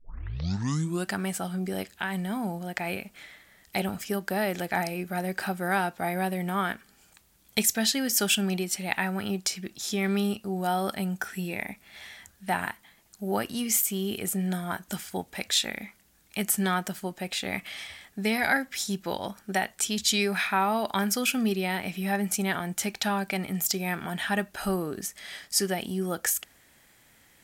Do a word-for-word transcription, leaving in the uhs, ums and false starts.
look at myself and be like, I know, like I I don't feel good, like I rather cover up or I rather not. Especially with social media today, I want you to hear me well and clear that what you see is not the full picture. It's not the full picture. There are people that teach you how on social media, if you haven't seen it on TikTok and Instagram, on how to pose so that you look